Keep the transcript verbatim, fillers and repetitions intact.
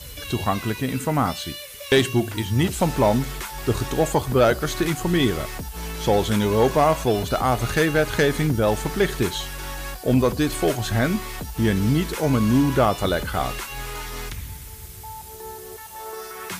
toegankelijke informatie. Facebook is niet van plan de getroffen gebruikers te informeren, zoals in Europa volgens de A V G-wetgeving wel verplicht is, omdat dit volgens hen hier niet om een nieuw datalek gaat.